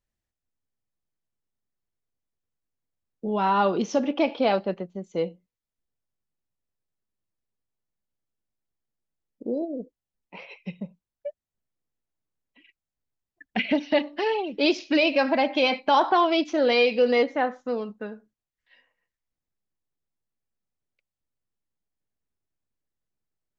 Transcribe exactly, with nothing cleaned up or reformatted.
Uau! E sobre o que é que é o teu T C C? Uh. Explica para quem é totalmente leigo nesse assunto.